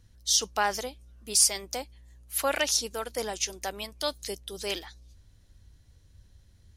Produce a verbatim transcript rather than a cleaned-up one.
Su padre, Vicente, fue regidor del ayuntamiento de Tudela.